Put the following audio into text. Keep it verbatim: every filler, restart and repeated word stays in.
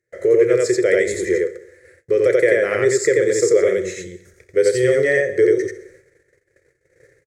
a koordinaci tajných služeb. Byl také náměstkem ministra zahraničí. Ve sněmovně byl už